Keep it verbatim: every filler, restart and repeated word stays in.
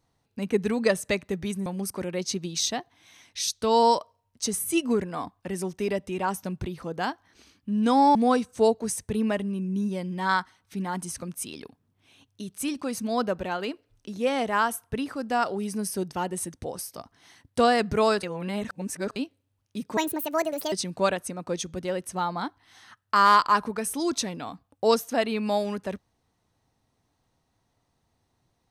neke druge aspekte biznisa, vam uskoro reći više, što će sigurno rezultirati rastom prihoda, no moj fokus primarni nije na financijskom cilju. I cilj koji smo odabrali je rast prihoda u iznosu od dvadeset posto. To je broj i kojim smo se vodili u sljedećim koracima koje ću podijeliti s vama. A ako ga slučajno ostvarimo unutar